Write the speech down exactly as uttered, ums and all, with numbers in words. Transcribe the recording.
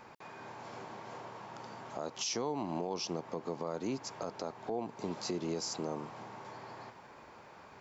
О чем можно поговорить о таком интересном?